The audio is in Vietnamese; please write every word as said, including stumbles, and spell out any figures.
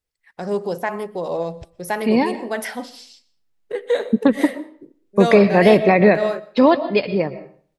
À, thôi của Sun hay của của Sun hay Thế của á? Vin không quan trọng. Ok, Rồi ở nó đây đẹp là được. rồi. Chốt địa điểm.